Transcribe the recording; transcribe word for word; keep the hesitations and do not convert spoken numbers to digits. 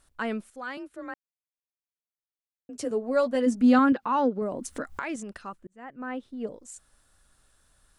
I am flying for my to the world that is beyond all worlds, for Eisenkopf is at my heels.